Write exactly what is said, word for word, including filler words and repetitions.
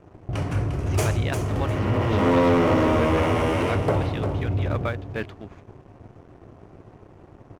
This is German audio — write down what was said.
Sie war die erste Monitorschiffe, gelang durch ihre Pionierarbeit Weltruf.